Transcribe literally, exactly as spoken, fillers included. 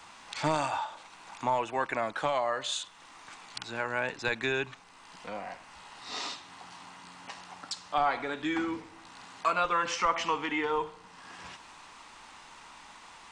I'm always working on cars. Is that right? Is that good? Alright. Alright, gonna do another instructional video.